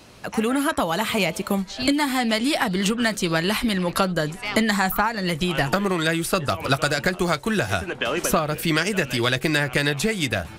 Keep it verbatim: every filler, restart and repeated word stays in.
تأكلونها طوال حياتكم. إنها مليئة بالجبنة واللحم المقدد، إنها فعلا لذيذة. أمر لا يصدق، لقد أكلتها كلها، صارت في معدتي ولكنها كانت جيدة.